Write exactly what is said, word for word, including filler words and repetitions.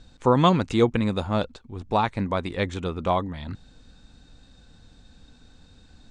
For a moment the opening of the hut was blackened by the exit of the dogman.